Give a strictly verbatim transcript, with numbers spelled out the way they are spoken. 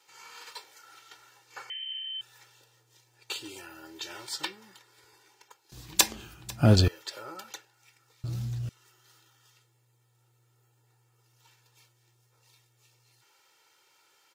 Keon Johnson, Isaiah Todd,